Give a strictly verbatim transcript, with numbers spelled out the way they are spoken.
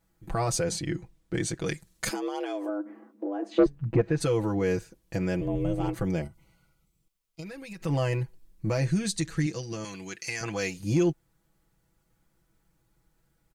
process you, basically. Come on over. Let's just get this over with, and then we'll move on from there. And then we get the line, by whose decree alone would Eonwë yield